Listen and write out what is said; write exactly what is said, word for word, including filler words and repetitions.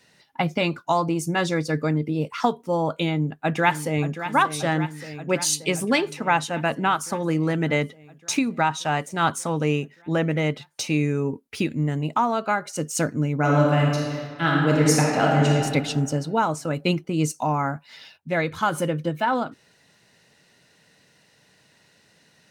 I think all these measures are going to be helpful in addressing, addressing corruption, addressing, which addressing, is linked to Russia, but not solely limited to Russia. It's not solely limited to Putin and the oligarchs. It's certainly relevant um, with respect to other jurisdictions as well. So I think these are very positive developments.